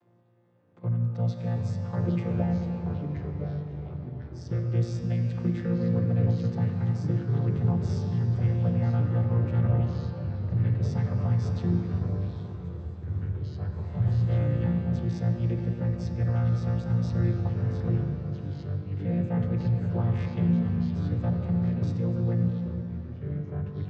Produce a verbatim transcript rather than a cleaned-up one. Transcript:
Thundercats are introvert. So this named creature will eliminate all the time as they really cannot stand the Liliana Rebel General. Can make a sacrifice too. And uh, yeah, as we said, edict effects get around serves necessary obviously. Okay, that we can flash in, so that can maybe steal the win.